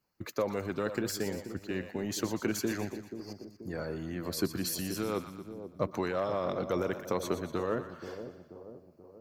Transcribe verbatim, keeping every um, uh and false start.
o que tá ao meu redor crescendo, porque com isso eu vou crescer junto. E aí você precisa apoiar a galera que tá ao seu redor